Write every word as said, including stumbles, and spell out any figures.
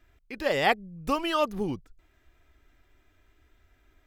এটা একদমই অদ্ভুত!